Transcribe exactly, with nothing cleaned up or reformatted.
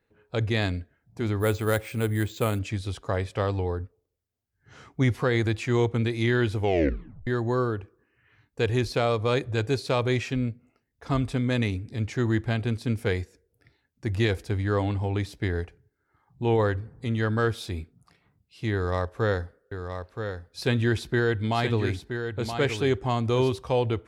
again through the resurrection of your Son, Jesus Christ our Lord. We pray that you open the ears of all your word, that, his salva- that this salvation come to many in true repentance and faith, the gift of your own Holy Spirit. Lord, in your mercy, hear our prayer. Hear our prayer. Send your Spirit mightily, your spirit especially mightily. upon those called to